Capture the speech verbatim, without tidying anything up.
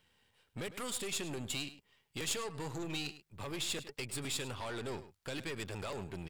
Metro station నుంచి యశోభూమి భవిష్యత్ exhibition హాళ్లను కలిపే విధంగా ఉంటుంది.